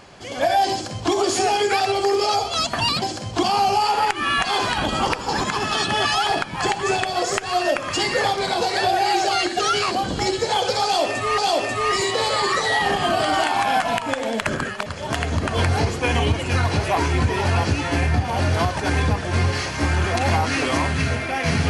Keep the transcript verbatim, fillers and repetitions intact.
Evet, kokusuna bir darbe vurdu. Ağlar. Çok güzel babasını aldı. Çektir abla gaza gelen Reyza ittir. İttir artık onu. İttir, ittir.